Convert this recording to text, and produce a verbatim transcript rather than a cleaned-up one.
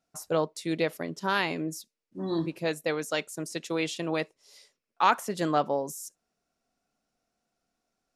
hospital two different times mm. because there was like some situation with oxygen levels.